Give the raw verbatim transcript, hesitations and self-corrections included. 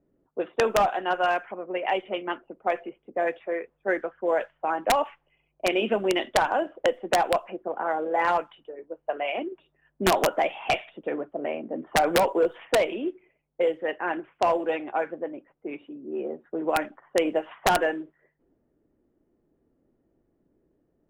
We've still got another probably eighteen months of process to go to, through before it's signed off. And even when it does, it's about what people are allowed to do with the land, not what they have to do with the land. And so what we'll see is it unfolding over the next thirty years. We won't see the sudden